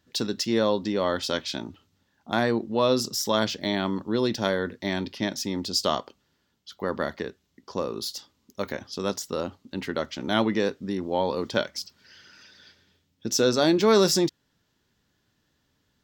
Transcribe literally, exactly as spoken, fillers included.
to the T L D R section. I was slash am really tired and can't seem to stop. Square bracket closed. Okay, so that's the introduction. Now we get the wall o text. It says, I enjoy listening to